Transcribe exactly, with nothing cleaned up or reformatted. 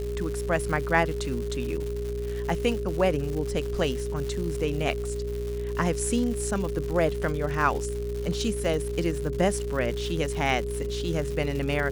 to express my gratitude to you. I think the wedding will take place on Tuesday next. I have seen some of the bread from your house, and she says it is the best bread she has had since she has been in America.